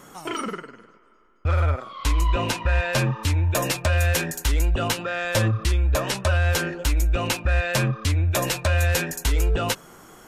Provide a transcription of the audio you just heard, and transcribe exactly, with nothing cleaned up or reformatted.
Ding dong bell, ding dong bell, ding dong bell, ding dong bell, ding dong bell, ding dong bell, ding dong.